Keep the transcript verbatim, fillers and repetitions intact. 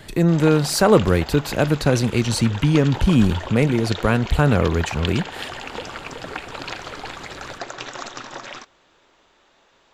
In the celebrated advertising agency B M P, mainly as a brand planner originally.